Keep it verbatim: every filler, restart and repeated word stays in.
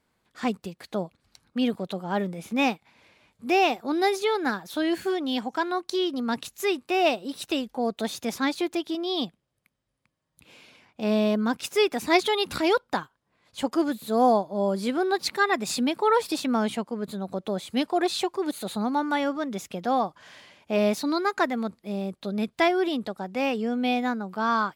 入っていくと見ることがあるんですね。で、同じようなそういう風に他の木に巻きついて生きていこうとして最終的に、えー、巻きついた最初に頼った植物を自分の力で絞め殺してしまう植物のことを絞め殺し植物とそのまんま呼ぶんですけど、えー、その中でも、えーと、熱帯雨林とかで有名なのが